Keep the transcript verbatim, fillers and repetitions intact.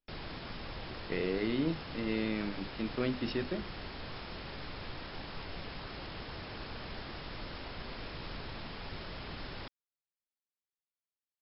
Ok, eh, ciento veintisiete.